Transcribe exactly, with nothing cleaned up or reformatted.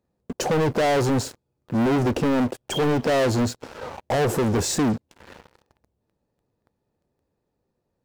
twenty thousandths, move the cam twenty thousandths off of the seat.